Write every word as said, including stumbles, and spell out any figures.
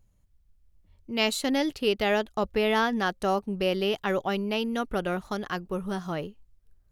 National থিয়েটাৰত opera, নাটক, বেলে আৰু অন্যান্য প্ৰদৰ্শন আগবঢ়োৱা হয়।